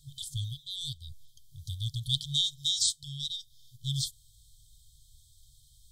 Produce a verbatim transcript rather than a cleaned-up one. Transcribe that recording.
de forma errada, entendeu? Tanto é que na, na história eles